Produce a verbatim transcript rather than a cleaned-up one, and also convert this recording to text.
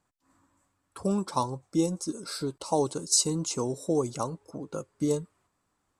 通常鞭子是套着铅球或羊骨的鞭。